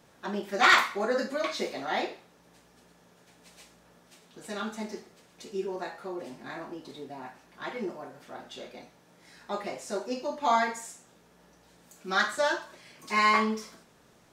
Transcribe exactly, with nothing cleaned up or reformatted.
I mean, for that, order the grilled chicken, right? Listen, I'm tempted to eat all that coating. I don't need to do that. I didn't order the fried chicken. Okay, so equal parts matzah and